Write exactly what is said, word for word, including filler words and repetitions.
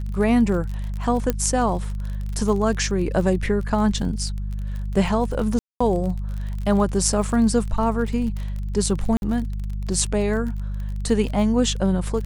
grandeur, health itself, to the luxury of a pure conscience, the health of the soul, and what the sufferings of poverty, disappointment, despair, to the anguish of an afflicted